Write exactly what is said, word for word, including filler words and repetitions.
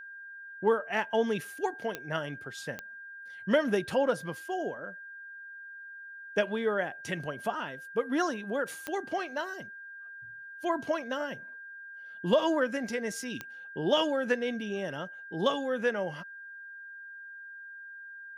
We're at only four point nine percent. Remember, they told us before that we were at ten point five, but really we're at four point nine. four point nine. Lower than Tennessee, lower than Indiana, lower than Ohio.